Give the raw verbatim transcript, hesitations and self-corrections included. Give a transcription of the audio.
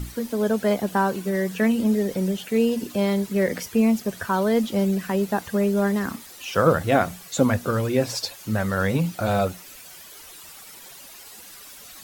Just a little bit about your journey into the industry and your experience with college and how you got to where you are now. Sure, yeah. So my earliest memory of